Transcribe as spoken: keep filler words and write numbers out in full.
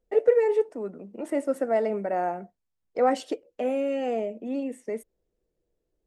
E primeiro de tudo, não sei se você vai lembrar. Eu acho que é isso, esse